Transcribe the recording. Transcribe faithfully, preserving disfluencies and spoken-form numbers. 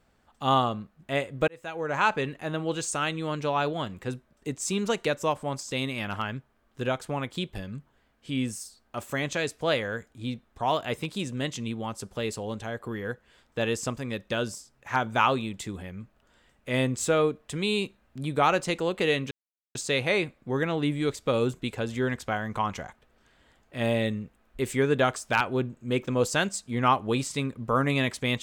Um, but if that were to happen, and then we'll just sign you on July first, because it seems like Getzlaf wants to stay in Anaheim. The Ducks want to keep him. He's a franchise player. He probably, I think he's mentioned he wants to play his whole entire career. That is something that does have value to him. And so to me, you got to take a look at it and just say, hey, we're going to leave you exposed because you're an expiring contract. And if you're the Ducks, that would make the most sense. You're not wasting, burning an expansion